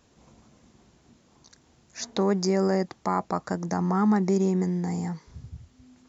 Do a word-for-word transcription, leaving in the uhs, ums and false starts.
что делает папа когда мама беременная